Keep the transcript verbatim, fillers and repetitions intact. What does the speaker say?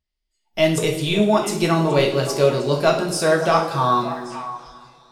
And if you want to get on the wait list, go to look up and serve dot com.